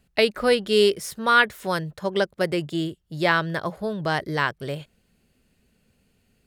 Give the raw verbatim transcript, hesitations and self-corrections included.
ꯑꯩꯈꯣꯏꯒꯤ ꯁ꯭ꯃꯥꯔꯠꯐꯣꯟ ꯊꯣꯛꯂꯛꯄꯗꯒꯤ ꯌꯥꯝꯅ ꯑꯍꯣꯡꯕ ꯂꯥꯛꯂꯦ꯫